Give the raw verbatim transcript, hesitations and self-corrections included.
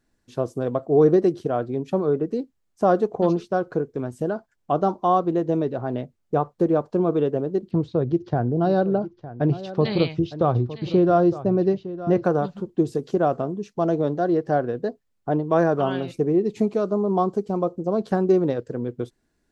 aslında. Bak o eve de kiracı girmiş ama öyle değil. Sadece Hı hı. kornişler kırıktı mesela. Adam A bile demedi hani yaptır yaptırma bile demedi. Dedi ki Mustafa git kendin ayarla. Hani hiç fatura İyi. fiş dahi hiçbir şey İyi. daha istemedi. Ne kadar Hı hı. tuttuysa kiradan düş bana gönder yeter dedi. Hani bayağı bir Ay. anlaşılabilirdi. Çünkü adamın mantıken baktığın zaman kendi evine yatırım yapıyorsun.